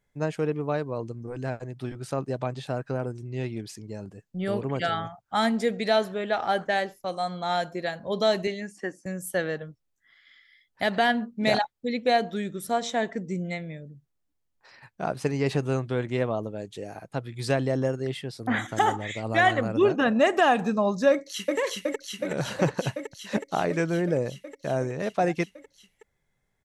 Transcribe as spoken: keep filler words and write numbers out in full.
Ben şöyle bir vibe aldım. Böyle hani duygusal yabancı şarkılar da dinliyor gibisin geldi. Doğru mu Yok acaba? ya. Anca biraz böyle Adele falan nadiren. O da Adele'in sesini severim. Ya ben Ya melankolik veya duygusal şarkı dinlemiyorum. abi senin yaşadığın bölgeye bağlı bence ya. Tabii güzel yerlerde yaşıyorsun, Antalyalarda, Yani Alanya'larda. burada ne derdin olacak ki? Aynen öyle. Yani hep hareket